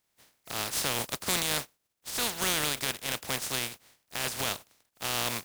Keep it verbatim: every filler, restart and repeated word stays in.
Uh, so Acuna still really, really good in a points league as well. Um,